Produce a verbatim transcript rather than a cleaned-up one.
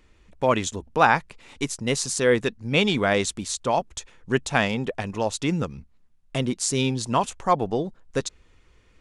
Bodies look black, it's necessary that many rays be stopped, retained and lost in them, and it seems not probable that